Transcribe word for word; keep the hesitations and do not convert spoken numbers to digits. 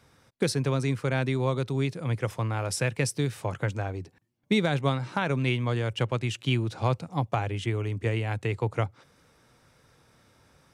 Köszöntöm az Inforádió hallgatóit, a mikrofonnál a szerkesztő Farkas Dávid. Vívásban három-négy magyar csapat is kijuthat a párizsi olimpiai játékokra.